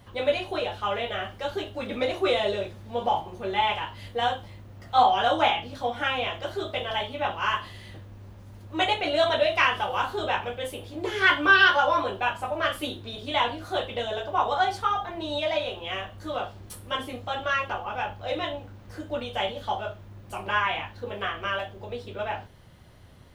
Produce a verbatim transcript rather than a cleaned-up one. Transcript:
ยังไม่ได้คุยกับเขาเลยนะก็คือกูยังไม่ได้คุยอะไรเลยมาบอกมึงคนแรกอะแล้วอ๋อแล้วแหวนที่เขาให้อ่ะก็คือเป็นอะไรที่แบบว่าไม่ได้เป็นเรื่องมาด้วยกันแต่ว่าคือแบบมันเป็นสิ่งที่นานมากแล้วว่าเหมือนแบบสักประมาณสี่ปีที่แล้วที่เคยไปเดินแล้วก็บอกว่าเอ้ยชอบอันนี้อะไรอย่างเงี้ยคือแบบมันซิมเปิลมากแต่ว่าแบบเอ้ยมันคือกูดีใจที่เขาแบบจำได้อ่ะคือมันนานมากแล้วกูก็ไม่คิดว่าแบบ